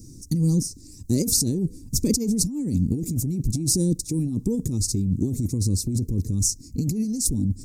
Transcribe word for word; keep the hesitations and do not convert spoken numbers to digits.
Anyone else? Uh, if so, Spectator is hiring. We're looking for a new producer to join our broadcast team working across our suite of podcasts, including this one.